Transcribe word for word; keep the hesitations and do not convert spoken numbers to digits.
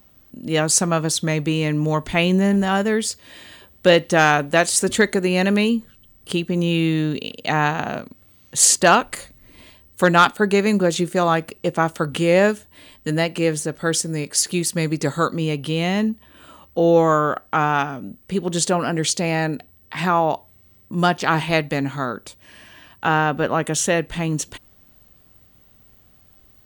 You know, some of us may be in more pain than the others, but uh, that's the trick of the enemy, keeping you uh, stuck for not forgiving, because you feel like if I forgive, then that gives the person the excuse maybe to hurt me again, or um, people just don't understand how much I had been hurt. Uh, but like I said, pain's pain.